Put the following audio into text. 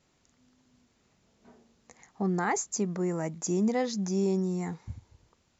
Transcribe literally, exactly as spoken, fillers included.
у насти было день рождения